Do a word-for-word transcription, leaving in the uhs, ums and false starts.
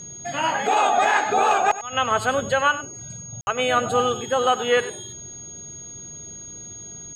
আমার নাম হাসানুজ্জামান, আমি অঞ্চল গীতালদা দুইয়ের